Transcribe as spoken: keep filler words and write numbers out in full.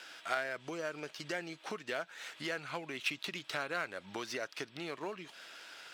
ئایا بۆ یارمەتیدانی کوردە یان هەوڵێکی تری تارانە بۆ زیادکردنی ڕۆڵی